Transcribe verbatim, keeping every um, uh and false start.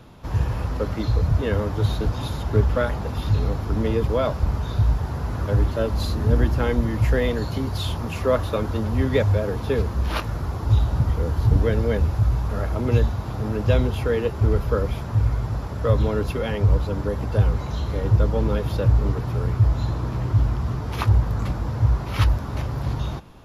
for people, you know, just it's good practice, you know, for me as well. Every time, every time you train or teach, instruct something, you get better too. So it's a win-win. All right, I'm gonna I'm gonna demonstrate it. Do it first. Grab one or two angles and break it down. Okay, double knife set number three.